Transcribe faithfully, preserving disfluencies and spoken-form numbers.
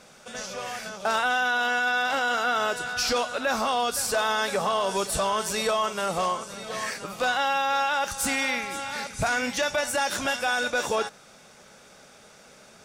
از شعله ها سنگ ها و تازیانه ها وقتی پنجه به زخم قلب خود